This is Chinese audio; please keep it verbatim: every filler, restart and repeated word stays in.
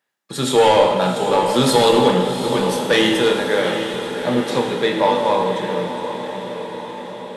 不是说难做到，只是说如果你如果你是背着那个那么重的背包的话，我觉得